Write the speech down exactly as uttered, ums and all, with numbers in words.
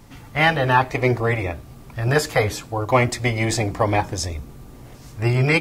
and an active ingredient. In this case, we're going to be using promethazine. The unique